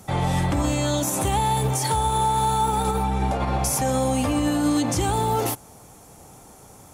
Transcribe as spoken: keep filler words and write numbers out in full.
We'll stand tall, so you